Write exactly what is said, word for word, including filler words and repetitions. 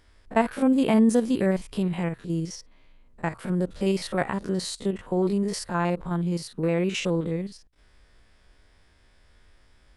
Back from the ends of the earth came Heracles, back from the place where Atlas stood holding the sky upon his weary shoulders.